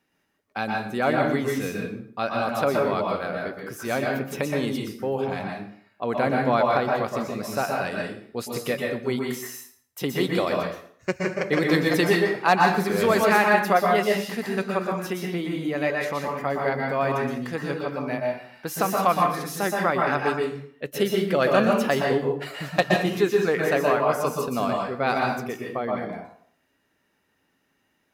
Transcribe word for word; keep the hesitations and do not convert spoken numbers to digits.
And, and the only, the only reason, reason I, and I'll, I'll tell you why I got out of it, because the only for ten years beforehand, I would only buy a paper, I think, on a Saturday, was to get the week's T V guide. It would do the T V, and because it was always handy to have, yes, you could look on the T V electronic program guide, and you could look on the net, but sometimes it was just so great having a T V guide on the table, and you just look and say, right, what's on tonight, without having to get your phone out.